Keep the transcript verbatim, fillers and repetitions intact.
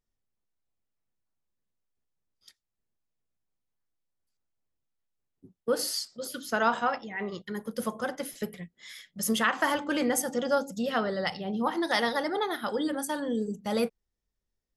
بص بص بصراحة يعني أنا كنت فكرت في فكرة، بس مش عارفة هل كل الناس هترضى تجيها ولا لأ. يعني هو احنا غ- غالبا أنا هقول مثلا ثلاثة.